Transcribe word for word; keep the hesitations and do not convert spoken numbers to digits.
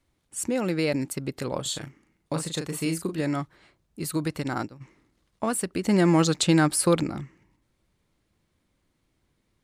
Smiju li vjernici biti loše? Osjećati se izgubljeno, izgubiti nadu? Ova se pitanja možda čine apsurdna.